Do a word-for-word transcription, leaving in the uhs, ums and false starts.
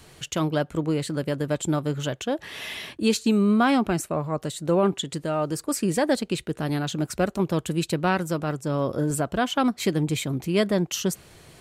Ciągle próbuję się dowiadywać nowych rzeczy. Jeśli mają Państwo ochotę się dołączyć do dyskusji i zadać jakieś pytania naszym ekspertom, to oczywiście bardzo, bardzo zapraszam. siedemdziesiąt jeden trzysta